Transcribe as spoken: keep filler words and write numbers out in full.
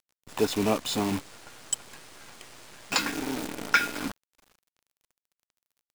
this one up some.